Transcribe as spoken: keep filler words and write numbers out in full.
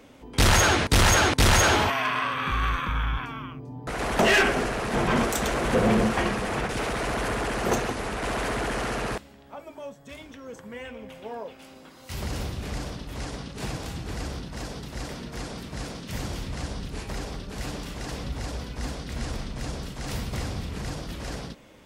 I'm the most dangerous man in the world.